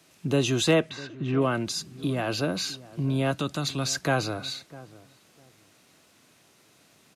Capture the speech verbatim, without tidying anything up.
De Joseps, Joans i ases, n'hi ha a totes les cases.